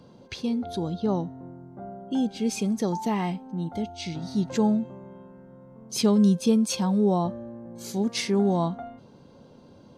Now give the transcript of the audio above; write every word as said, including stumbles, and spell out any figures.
偏左右，一直行走在你的旨意中。求你坚强我，扶持我，